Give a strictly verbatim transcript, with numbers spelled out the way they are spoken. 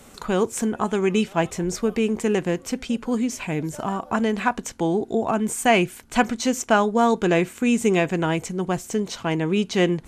Quilts and other relief items were being delivered to people whose homes are uninhabitable or unsafe. Temperatures fell well below freezing overnight in the Western China region.